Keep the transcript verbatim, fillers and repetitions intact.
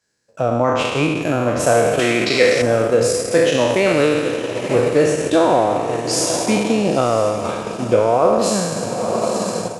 uh, March eighth, and I'm excited for you to get to know this fictional family with this dog. Speaking of dogs,